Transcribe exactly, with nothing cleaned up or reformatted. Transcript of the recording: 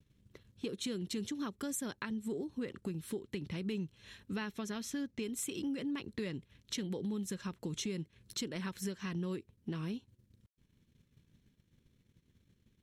Hiệu trưởng trường Trung học cơ sở An Vũ, huyện Quỳnh Phụ, tỉnh Thái Bình và Phó giáo sư tiến sĩ Nguyễn Mạnh Tuyển, trưởng bộ môn dược học cổ truyền, Trường Đại học Dược Hà Nội nói: